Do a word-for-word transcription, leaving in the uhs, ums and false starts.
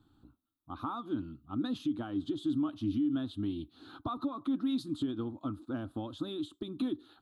I haven't. I miss you guys just as much as you miss me. But I've got a good reason to it, though, unfortunately. It's been good.